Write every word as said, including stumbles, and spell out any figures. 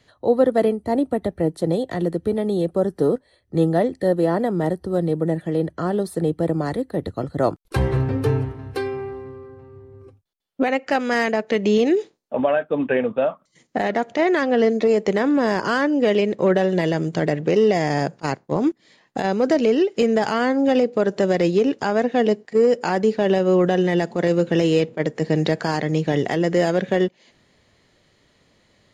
ஒவ்வொருவரின் தனிப்பட்ட பிரச்சினை அல்லது பின்னணியை பொறுத்து நீங்கள் தேவையான மருத்துவ நிபுணர்களின் ஆலோசனை பெறுமாறு கேட்டுக்கொள்கிறோம். வணக்கம் டாக்டர் டீன். வணக்கம் ரேணுகா. டாக்டர், நாங்கள் இன்றைய தினம் ஆண்களின் உடல் நலம் தொடர்பில் பார்ப்போம். முதலில் இந்த ஆண்களை பொறுத்தவரையில் அவர்களுக்கு அதிக அளவு உடல் நல குறைவுகளை ஏற்படுத்துகின்ற காரணிகள் அல்லது அவர்கள்